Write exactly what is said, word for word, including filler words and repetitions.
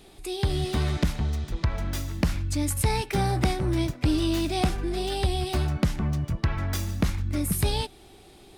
Just cycle them repeatedly. The